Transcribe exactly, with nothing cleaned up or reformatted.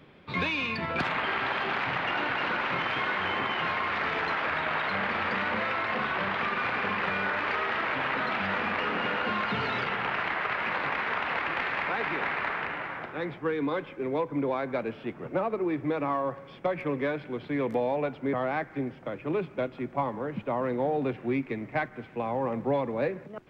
Steve. Thank you. Thanks very much, and welcome to I've Got a Secret. Now that we've met our special guest, Lucille Ball, let's meet our acting specialist, Betsy Palmer, starring all this week in Cactus Flower on Broadway. No.